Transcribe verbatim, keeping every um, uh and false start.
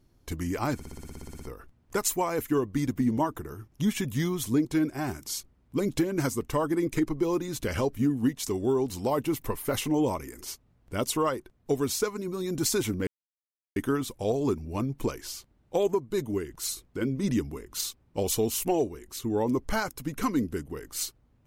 to be either. That's why if you're a B two B marketer, you should use LinkedIn Ads. LinkedIn has the targeting capabilities to help you reach the world's largest professional audience. That's right, over seventy million decision makers all in one place. All the big wigs, then medium wigs, also small wigs who are on the path to becoming big wigs.